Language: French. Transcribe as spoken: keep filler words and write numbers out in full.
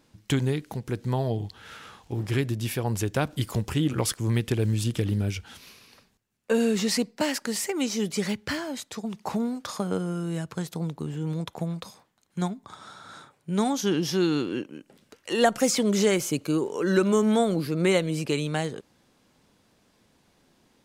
tenez complètement au, au gré des différentes étapes, y compris lorsque vous mettez la musique à l'image? Euh, je sais pas ce que c'est, mais je dirais pas je tourne contre euh, et après je tourne, je monte contre. Non, non, je, je... l'impression que j'ai, c'est que le moment où je mets la musique à l'image,